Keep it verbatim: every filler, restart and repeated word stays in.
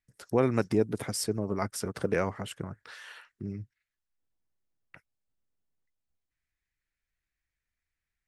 ولا الماديات بتحسنه، بالعكس بتخليه اوحش كمان. مم.